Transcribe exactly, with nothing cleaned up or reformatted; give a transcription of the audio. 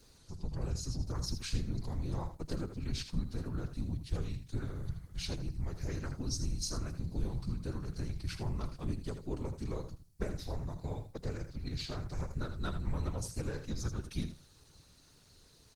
lesz ezután szükség, mikor mi a, a település külterületi útjait segít majd helyrehozni, hiszen nekünk olyan külterületeink is vannak, amik gyakorlatilag bent vannak a, a településen, tehát nem, nem, nem azt kell elképzelni, hogy ki